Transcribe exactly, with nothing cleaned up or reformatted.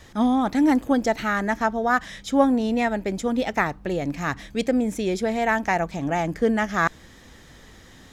อ๋อถ้างั้นควรจะทานนะคะเพราะว่าช่วงนี้เนี่ยมันเป็นช่วงที่อากาศเปลี่ยนค่ะวิตามินซีจะช่วยให้ร่างกายเราแข็งแรงขึ้นนะคะ